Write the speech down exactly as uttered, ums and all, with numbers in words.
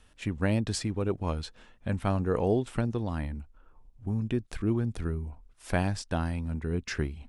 She ran to see what it was, and found her old friend the lion, wounded through and through, fast dying under a tree.